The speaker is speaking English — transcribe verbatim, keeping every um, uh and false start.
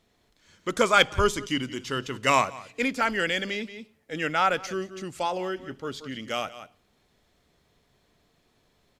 Because I persecuted the church of God. Anytime you're an enemy and you're not a true, true follower, you're persecuting God.